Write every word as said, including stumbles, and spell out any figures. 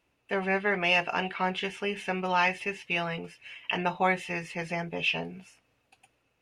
The river may have unconsciously symbolized his feelings and the horses his ambitions.